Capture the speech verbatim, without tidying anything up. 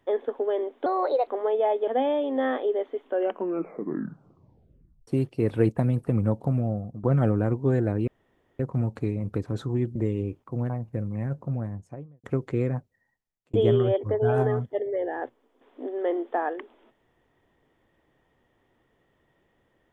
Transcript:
en su juventud y de cómo ella es reina y de su historia con el rey. Sí, que el rey también terminó como, bueno, a lo largo de la vida, como que empezó a subir de, ¿cómo era? Enfermedad, como de Alzheimer, creo que era. Que sí, ya no él tenía una enfermedad mental.